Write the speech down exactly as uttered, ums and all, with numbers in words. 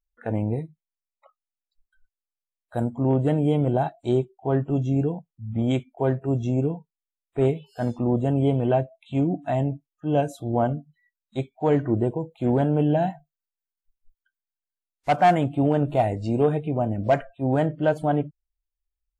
करेंगे, कंक्लूजन ये मिला a equal to zero, b equal to zero पे कंक्लूजन ये मिला Q N plus one equal to, देखो क्यू एन मिल रहा है, पता नहीं क्यू एन क्या है, जीरो है कि वन है, but Q N plus one